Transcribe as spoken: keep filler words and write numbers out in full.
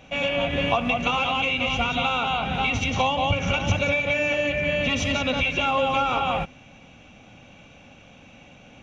और निकाल के इंशाअल्लाह इस कौम पे खर्च करेंगे जिसका नतीजा होगा